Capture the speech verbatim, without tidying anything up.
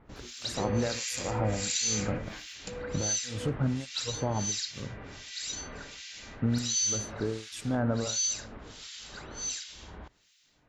أصعب لعبة الصراحة يعني إيه ب- ب- بشوفها إن هي لعبة صعبة. مم، بس اشمعنى بقى؟